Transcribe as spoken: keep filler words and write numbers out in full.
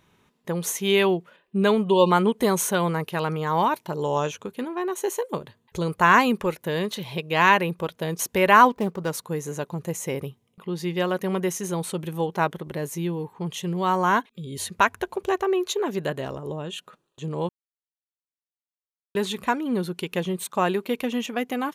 Então, se eu não dou manutenção naquela minha horta, lógico que não vai nascer cenoura. Plantar é importante, regar é importante, esperar o tempo das coisas acontecerem. Inclusive, ela tem uma decisão sobre voltar para o Brasil ou continuar lá, e isso impacta completamente na vida dela, lógico. De novo, de caminhos, o que, que a gente escolhe e o que, que a gente vai ter na